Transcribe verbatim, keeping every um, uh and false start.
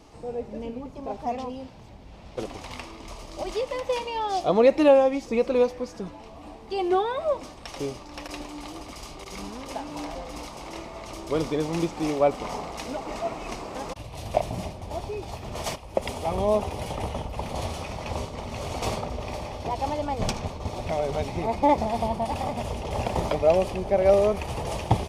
En el último carril. Oye, ¿es en serio? Amor, ya te lo había visto, ya te lo habías puesto. ¿Que no? Sí. Bueno, tienes un vestido igual, pues. Vamos. La cama de maní. La cama de maní. Compramos un cargador.